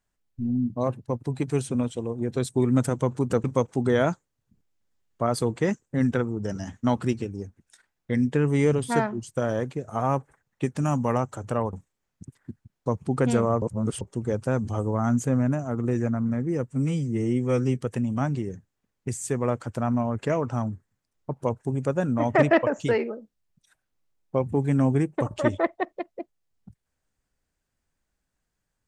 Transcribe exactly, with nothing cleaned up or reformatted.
हम्म, और पप्पू की फिर सुनो, चलो ये तो स्कूल में था पप्पू, तभी पप्पू गया पास होके इंटरव्यू देने नौकरी के लिए। इंटरव्यूअर उससे हाँ। पूछता है कि आप कितना बड़ा खतरा उठ। पप्पू का हम्म। जवाब, पप्पू कहता है, भगवान से मैंने अगले जन्म में भी अपनी यही वाली पत्नी मांगी है, इससे बड़ा खतरा मैं और क्या उठाऊं। और पप्पू की पता है नौकरी पक्की। सही बात। पप्पू की नौकरी पक्की।